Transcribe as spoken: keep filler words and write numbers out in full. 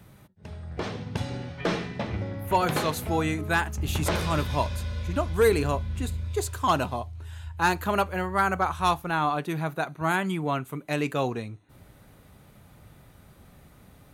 Five sauce for you. That is She's Kind of Hot. She's not really hot, just just kind of hot. And coming up in around about half an hour, I do have that brand new one from Ellie Goulding.